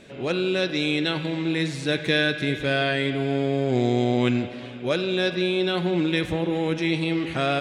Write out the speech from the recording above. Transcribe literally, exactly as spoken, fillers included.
والذين هم للزكاة فاعلون والذين هم لفروجهم حافظون